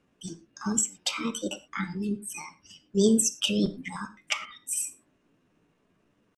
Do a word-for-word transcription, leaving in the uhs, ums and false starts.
and also charted among the mainstream rock charts.